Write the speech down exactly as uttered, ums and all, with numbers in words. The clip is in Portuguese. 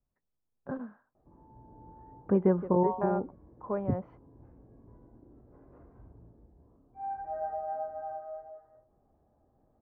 Pois eu que vou. Você já conhece.